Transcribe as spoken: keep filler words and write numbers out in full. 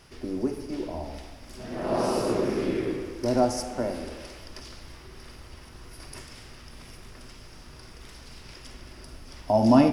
be with you all. And also with you. Let us pray. Almighty